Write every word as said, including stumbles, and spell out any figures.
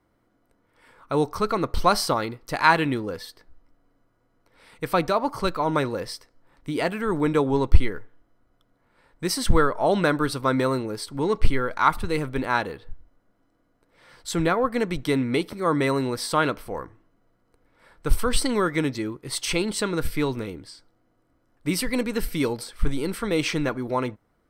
I will click on the plus sign to add a new list. If I double click on my list, the editor window will appear. This is where all members of my mailing list will appear after they have been added. So now we're going to begin making our mailing list sign-up form. The first thing we're going to do is change some of the field names. These are going to be the fields for the information that we want to